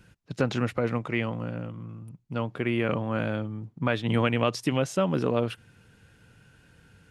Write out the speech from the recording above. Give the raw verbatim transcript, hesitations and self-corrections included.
Portanto, os meus pais não queriam, um, não queriam um, mais nenhum animal de estimação, mas eu lá os